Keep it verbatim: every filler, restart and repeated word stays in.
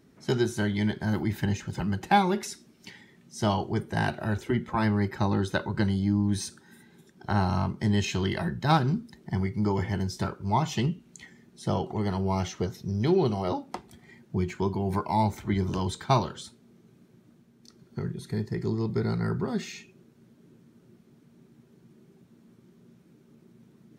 So this is our unit now that we finished with our metallics. So with that, our three primary colors that we're going to use um, initially are done, and we can go ahead and start washing. So we're going to wash with Newland oil, which will go over all three of those colors. So we're just going to take a little bit on our brush.